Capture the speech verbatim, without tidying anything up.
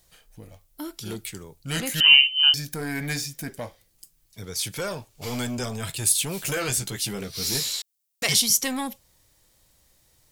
Voilà. Okay. Le culot. Le, le culot. N'hésitez, n'hésitez pas. Eh ben super. On a une dernière question. Claire, et c'est toi qui vas la poser. Bah justement...